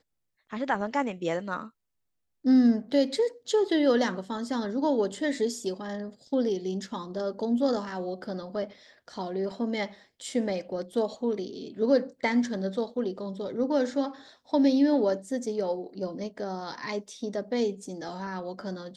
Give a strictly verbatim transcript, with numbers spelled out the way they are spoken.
还是打算干点别的呢？嗯，对，这这就有两个方向了。如果我确实喜欢护理临床的工作的话，我可能会考虑后面去美国做护理。如果单纯的做护理工作，如果说后面因为我自己有有那个 I T 的背景的话，我可能